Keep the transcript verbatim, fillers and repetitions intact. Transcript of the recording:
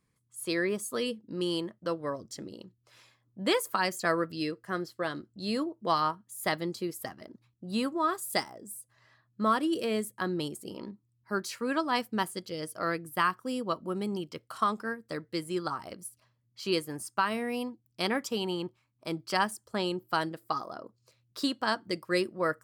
seriously mean the world to me. This five-star review comes from Yu Hua seven two seven. Yu Hua says, Maudie is amazing. Her true-to-life messages are exactly what women need to conquer their busy lives. She is inspiring, entertaining, and just plain fun to follow. Keep up the great work,